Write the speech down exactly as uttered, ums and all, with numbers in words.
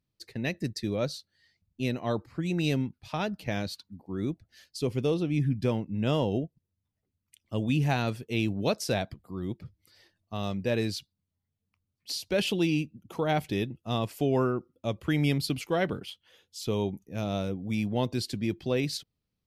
connected to us in our premium podcast group. So for those of you who don't know, uh, we have a WhatsApp group um, that is specially crafted uh, for uh, premium subscribers. So uh, we want this to be a place